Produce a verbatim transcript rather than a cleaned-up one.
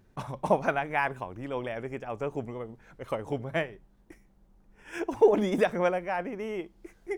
อ๋อพนักงานของที่โรงแรมนี่คือจะเอาเสื้อคลุมก็ไปคอยคุมให้โอ้ดีจังพนักงานที่นี่